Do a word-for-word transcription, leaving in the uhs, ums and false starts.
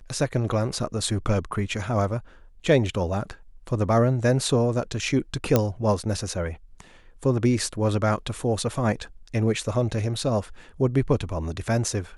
A second glance at the superb creature, however, changed all that, for the Baron then saw that to shoot to kill was necessary, for the beast was about to force a fight, in which the hunter himself would be put upon the defensive.